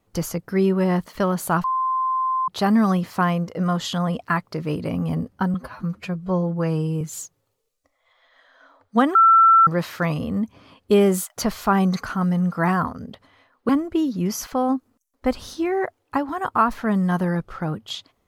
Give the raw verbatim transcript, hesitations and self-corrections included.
disagree with, philosophically, generally find emotionally activating in uncomfortable ways. One refrain is to find common ground. It can be useful, but here I want to offer another approach